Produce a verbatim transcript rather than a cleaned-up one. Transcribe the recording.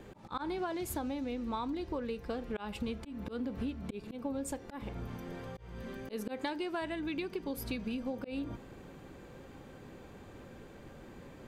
आने वाले समय में मामले को लेकर राजनीतिक द्वंद्व भी देखने को मिल सकता है। इस घटना के वायरल वीडियो की पुष्टि भी हो गई।